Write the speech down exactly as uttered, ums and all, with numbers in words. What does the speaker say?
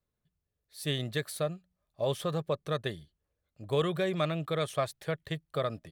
ସିଏ ଇଞ୍ଜେକ୍ସନ୍, ଔଷଧପତ୍ର ଦେଇ, ଗୋରୁଗାଈମାନଙ୍କର ସ୍ୱାସ୍ଥ୍ୟ ଠିକ୍ କରନ୍ତି ।